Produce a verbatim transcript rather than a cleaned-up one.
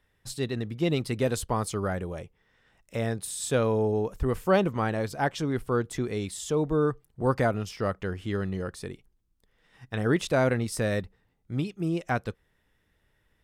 in the beginning to get a sponsor right away. And so through a friend of mine, I was actually referred to a sober workout instructor here in New York City. And I reached out and he said, meet me at the